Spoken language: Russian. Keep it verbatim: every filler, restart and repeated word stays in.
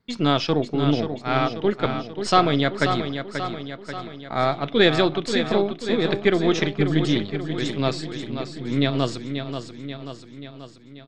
на широкую ногу, а только самое необходимое. А откуда я взял эту цифру? Ну, это в первую очередь наблюдение. То есть у нас, у меня, у нас, у меня, у нас, у меня, у нас, у меня,